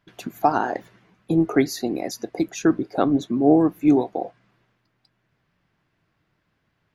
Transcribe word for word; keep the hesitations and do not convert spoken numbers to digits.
to five, increasing as the picture becomes more viewable.